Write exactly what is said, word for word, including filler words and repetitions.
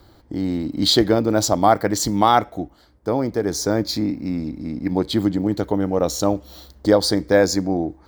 e, e chegando nessa marca, nesse marco tão interessante e, e, e motivo de muita comemoração, que é o centésimo